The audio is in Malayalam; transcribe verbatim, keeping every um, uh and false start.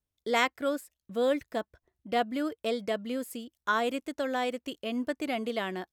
lacrosse world cup (W L W C) ആയിരത്തിതൊള്ളായിരത്തിഎൺപത്തിരണ്ടിലാണ്